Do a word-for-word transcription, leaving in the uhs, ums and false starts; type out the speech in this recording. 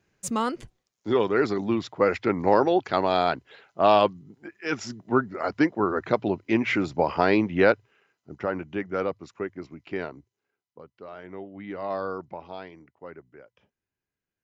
month? No, there's a loose question. Normal? Come on. Uh, it's we're. I think we're a couple of inches behind yet. I'm trying to dig that up as quick as we can, but I know we are behind quite a bit.